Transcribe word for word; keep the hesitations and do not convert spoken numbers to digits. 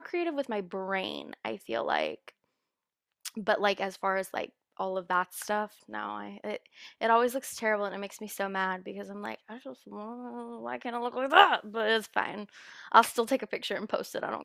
creative with my brain, I feel like. But like as far as like all of that stuff, no, I it it always looks terrible and it makes me so mad because I'm like, I just why can't I look like that? But it's fine. I'll still take a picture and post it. I don't